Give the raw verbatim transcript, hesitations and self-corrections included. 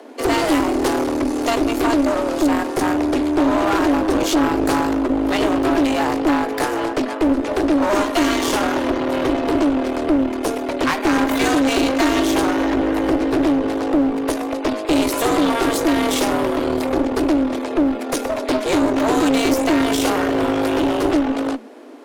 Take me for the shaka, oh I love to shaka, when you know the attack, oh tension, I can feel the tension, it's too much tension, you put this tension on me.